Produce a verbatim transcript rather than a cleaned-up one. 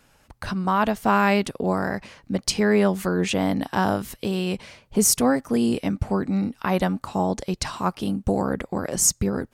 commodified or material version of a historically important item called a talking board or a spirit